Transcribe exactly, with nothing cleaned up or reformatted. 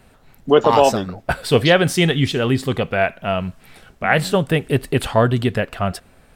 With a awesome. bald eagle. So if you haven't seen it, you should at least look up that. Um, but I just don't think it's it's hard to get that content